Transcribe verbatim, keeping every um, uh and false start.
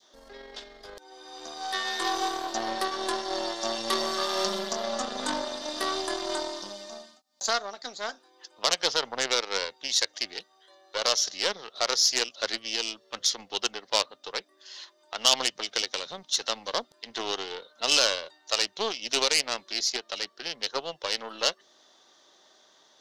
Sir வணக்கம் sir. வணக்கம் sir. முனைவர் பி சக்திவேல், பேராசிரியர், அரசியல் அறிவியல் மற்றும் பொது நிர்வாகத்துறை, அண்ணாமலை பல்கலைக்கழகம், சிதம்பரம். இன்று ஒரு நல்ல தலைப்பு. இதுவரை நாம் பேசிய தலைப்பில் மிகவும் பயனுள்ள